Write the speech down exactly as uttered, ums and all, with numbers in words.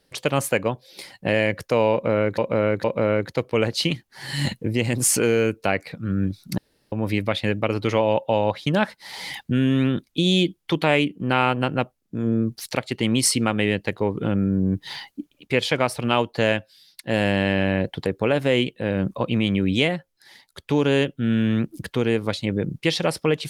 czternastego, kto, kto, kto poleci, więc tak, mówi właśnie bardzo dużo o, o Chinach i tutaj na, na, na, w trakcie tej misji mamy tego um, pierwszego astronautę e, tutaj po lewej e, o imieniu Je, który, um, który właśnie pierwszy raz poleci